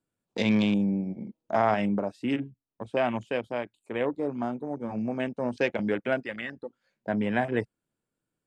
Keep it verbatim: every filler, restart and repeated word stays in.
en, en, ah, en Brasil. O sea, no sé, o sea, creo que el man como que en un momento, no sé, cambió el planteamiento. También las